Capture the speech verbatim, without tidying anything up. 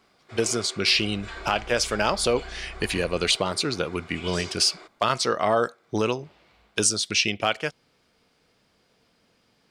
Business Machine podcast for now. So if you have other sponsors that would be willing to sponsor our little Business Machine podcast,